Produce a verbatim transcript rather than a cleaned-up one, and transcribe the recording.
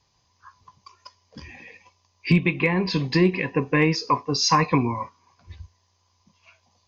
He began to dig at the base of the sycamore.